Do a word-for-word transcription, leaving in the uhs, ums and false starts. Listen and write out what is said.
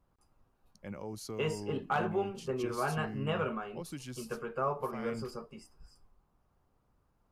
And also, es el álbum de Nirvana Nevermind, interpretado por diversos artistas.